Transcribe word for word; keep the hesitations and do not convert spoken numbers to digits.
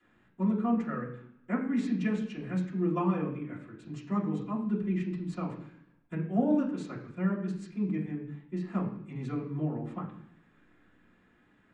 On the contrary, every suggestion has to rely on the efforts and struggles of the patient himself, and all that the psychotherapists can give him is help in his own moral fight.